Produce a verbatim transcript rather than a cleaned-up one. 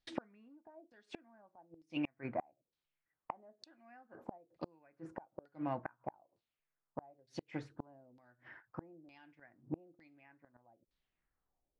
For me, you guys, there's certain oils I'm using every day. And there's certain oils that's like, oh, I just got bergamot back out, right? Or citrus bloom or green mandarin. Me and green mandarin are like